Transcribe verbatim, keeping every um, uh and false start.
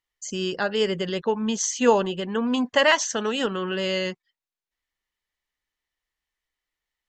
Sì, avere delle commissioni che non mi interessano, io non le...